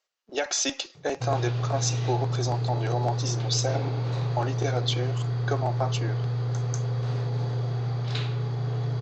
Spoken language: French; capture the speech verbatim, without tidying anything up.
Yaksik est un des principaux représentants du romantisme serbe, en littérature comme en peinture.